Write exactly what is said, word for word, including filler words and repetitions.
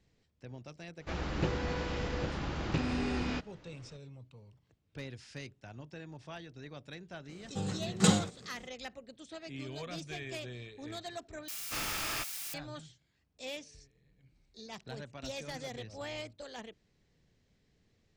Te montaste en este carro. La potencia del motor. Perfecta, no tenemos fallo, te digo, a treinta días. ¿Y quién nos arregla? Porque tú sabes que uno dice de, que de, uno de los problemas que tenemos es las, las piezas de repuesto, las